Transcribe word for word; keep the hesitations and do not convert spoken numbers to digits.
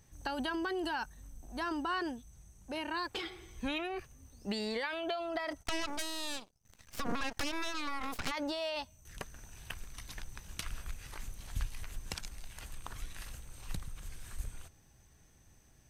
Tahu jamban nggak? Jamban, berak. Hmm, bilang dong dari tadi. Sebelah kanan lurus aja.